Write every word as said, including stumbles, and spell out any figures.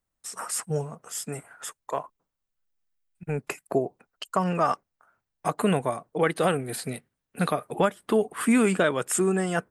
あ、そうなんですね。そっか。うん、結構、期間が空くのが割とあるんですね。なんか、割と冬以外は通年やっ